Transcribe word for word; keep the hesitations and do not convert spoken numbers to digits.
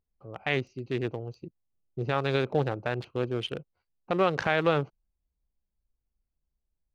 呃，爱惜这些东西。你像那个共享单车就是，它乱开乱